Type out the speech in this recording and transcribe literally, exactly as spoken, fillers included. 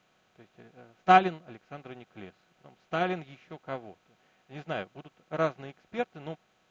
То есть э, Сталин Александра Никлеса, там, Сталин еще кого-то. Не знаю, будут разные эксперты, но